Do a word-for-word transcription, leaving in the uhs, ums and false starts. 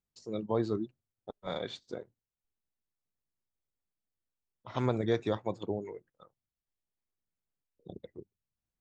اصلا البايظه دي. آه، قشطة يعني. محمد نجاتي واحمد هارون و...